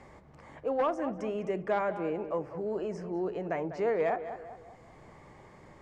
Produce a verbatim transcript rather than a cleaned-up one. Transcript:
It was indeed a gathering of who is who in Nigeria,